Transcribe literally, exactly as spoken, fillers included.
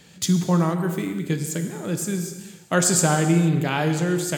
to pornography, because it's like, no, this is our society, and guys are